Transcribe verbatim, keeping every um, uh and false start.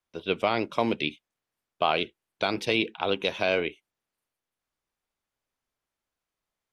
The Divine Comedy by Dante Alighieri.